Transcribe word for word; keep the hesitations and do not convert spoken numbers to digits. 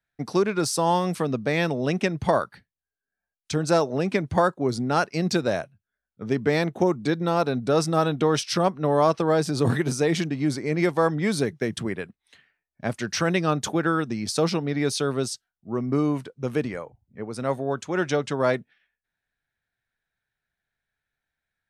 included a song from the band Linkin Park. Turns out Linkin Park was not into that. The band, quote, did not and does not endorse Trump nor authorize his organization to use any of our music, they tweeted. After trending on Twitter, the social media service removed the video. It was an overworked Twitter joke to write,